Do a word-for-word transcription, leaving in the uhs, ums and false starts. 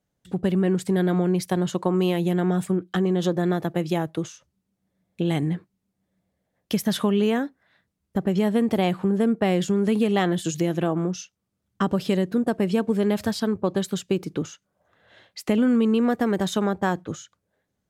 που περιμένουν στην αναμονή στα νοσοκομεία για να μάθουν αν είναι ζωντανά τα παιδιά τους, λένε. Και στα σχολεία τα παιδιά δεν τρέχουν, δεν παίζουν, δεν γελάνε στους διαδρόμους. Αποχαιρετούν τα παιδιά που δεν έφτασαν ποτέ στο σπίτι τους. Στέλνουν μηνύματα με τα σώματά τους.